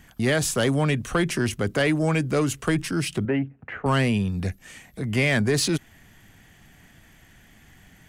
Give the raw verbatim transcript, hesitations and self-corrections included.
Yes, they wanted preachers, but they wanted those preachers to be trained. Again, this is